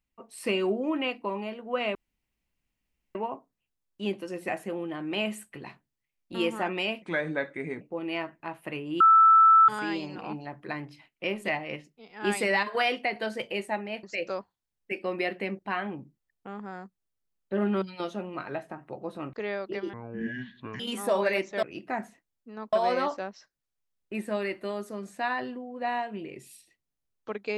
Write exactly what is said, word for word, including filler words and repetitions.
se une con el huevo y entonces se hace una mezcla. Y esa Ajá. mezcla es la que se pone a, a freír así Ay, en, en no. la plancha. Esa es. Y Ay, se da no. vuelta, entonces esa mezcla Justo. se convierte en pan. Ajá. Pero no, no son malas tampoco, son Creo que me... y No voy a sobre todo hacer... ricas. No de Todo esas. y sobre todo son saludables. Porque